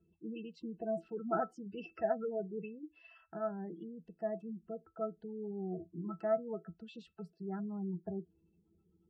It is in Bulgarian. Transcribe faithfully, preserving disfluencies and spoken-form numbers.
лични трансформации, бих казала дори. А, и така един път, който макар и лакатушиш, постоянно е напред